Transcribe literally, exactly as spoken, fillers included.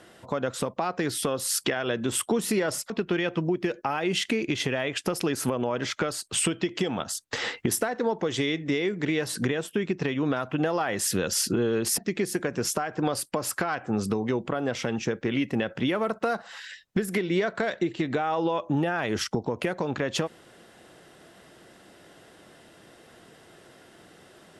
kodekso pataisos kelia diskusijas, tai turėtų būti aiškiai išreikštas laisvanoriškas sutikimas. Įstatymo pažeidėjų grės, grėstų iki trejų metų nelaisvės. Tikisi, kad įstatymas paskatins daugiau pranešančių apie lytinę prievartą, visgi lieka iki galo neaišku, kokia konkrečia